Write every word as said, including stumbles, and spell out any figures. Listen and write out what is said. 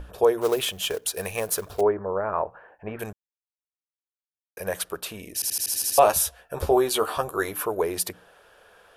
employee relationships, enhance employee morale, and even and expertise. Plus, employees are hungry for ways to